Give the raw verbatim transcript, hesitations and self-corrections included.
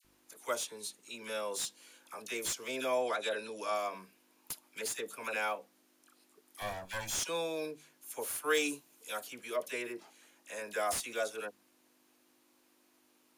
the questions, emails. I'm Dave Serino. I got a new um, mixtape coming out uh, very soon for free. And I'll keep you updated. And I'll uh, see you guys later.